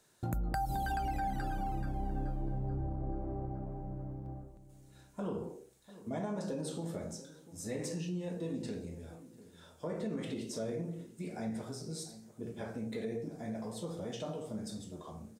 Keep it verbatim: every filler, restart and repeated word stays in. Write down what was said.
Hallo, mein Name ist Dennis Hofeins, Sales-Ingenieur der Vital GmbH. Heute möchte ich zeigen, wie einfach es ist, mit Pertlink-Geräten eine auswahlfreie Standortvernetzung zu bekommen.